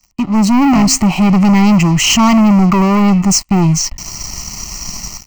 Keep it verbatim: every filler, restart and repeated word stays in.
It was almost the head of an angel shining in the glory of the spheres.